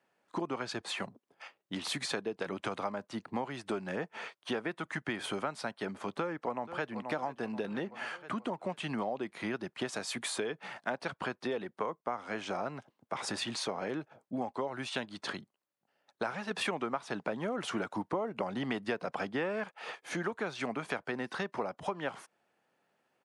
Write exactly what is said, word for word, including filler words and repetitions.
Cours de réception. Il succédait à l'auteur dramatique Maurice Donnet, qui avait occupé ce vingt-cinquième fauteuil pendant près d'une quarantaine d'années, tout en continuant d'écrire des pièces à succès, interprétées à l'époque par Réjeanne, par Cécile Sorel ou encore Lucien Guitry. La réception de Marcel Pagnol sous la coupole, dans l'immédiate après-guerre, fut l'occasion de faire pénétrer pour la première fois